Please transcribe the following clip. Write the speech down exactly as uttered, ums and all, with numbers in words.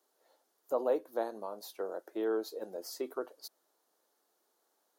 The Lake Van Monster appears in the secret